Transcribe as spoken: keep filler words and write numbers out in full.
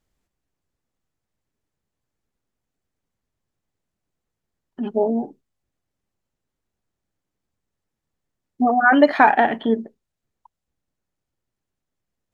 هو هو عندك حق اكيد.